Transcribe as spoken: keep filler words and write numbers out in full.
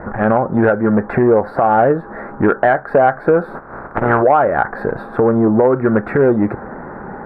panel, you have your material size, your x-axis, and your y-axis. So when you load your material, you can